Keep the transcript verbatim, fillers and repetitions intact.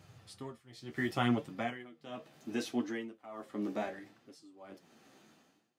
stored for an extended period of time with the battery hooked up, this will drain the power from the battery. This is why it's